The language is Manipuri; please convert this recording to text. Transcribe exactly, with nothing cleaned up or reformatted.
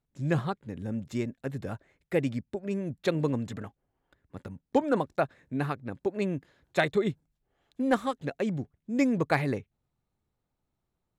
ꯅꯍꯥꯛꯅ ꯂꯝꯖꯦꯟ ꯑꯗꯨꯗ ꯀꯔꯤꯒꯤ ꯄꯨꯛꯅꯤꯡ ꯆꯪꯕ ꯉꯝꯗ꯭ꯔꯤꯕꯅꯣ? ꯃꯇꯝ ꯄꯨꯝꯅꯃꯛꯇ ꯅꯍꯥꯛꯅ ꯄꯨꯛꯅꯤꯡ ꯆꯥꯏꯊꯣꯛꯏ꯫ ꯅꯍꯥꯛꯅ ꯑꯩꯕꯨ ꯅꯤꯡꯕ ꯀꯥꯏꯍꯜꯂꯦ꯫